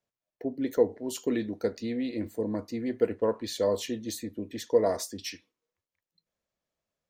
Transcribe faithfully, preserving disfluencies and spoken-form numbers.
Pubblica opuscoli educativi e informativi per i propri soci e gli istituti scolastici.